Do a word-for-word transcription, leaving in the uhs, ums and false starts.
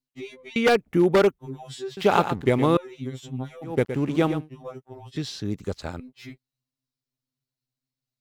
T B یا tuberculosis چھِ اکھ بٮ۪مٲرۍ یۄس مایکوبیکٹیریم ٹیوبرکلوسس سۭتۍ گژھان چھِ۔